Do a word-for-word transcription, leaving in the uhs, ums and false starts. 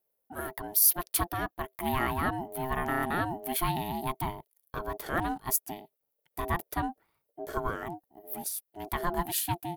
अस्माकं स्वच्छता प्रक्रियायां विवरणानां विषये यत् अवधानम् अस्ति तदर्थं भवान् विस्मितः भविष्यति।